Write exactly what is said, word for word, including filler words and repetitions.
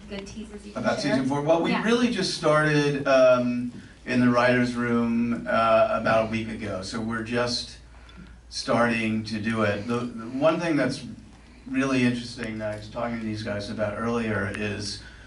good teasers you can about share? Season four? Well, we yeah. really just started um, in the writer's room uh, about a week ago, so we're just starting to do it. The, the one thing that's really interesting that I was talking to these guys about earlier is